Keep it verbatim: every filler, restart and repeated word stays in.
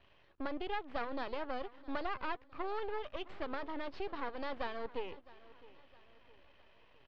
मंदिरात जाऊन आल्यावर मला आत खोलवर एक समाधानाची भावना जाणवते.